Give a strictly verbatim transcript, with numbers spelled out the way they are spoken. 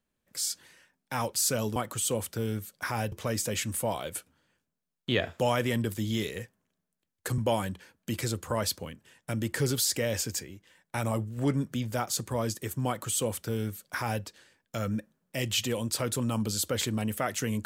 outsell Microsoft have had PlayStation five yeah. by the end of the year combined because of price point and because of scarcity. And I wouldn't be that surprised if Microsoft have had um, edged it on total numbers, especially in manufacturing,